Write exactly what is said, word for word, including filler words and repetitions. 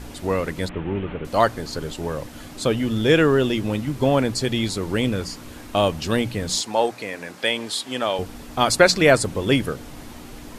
this world, against the rulers of the darkness of this world. So you literally, when you going into these arenas of drinking, smoking, and things, you know, uh, especially as a believer,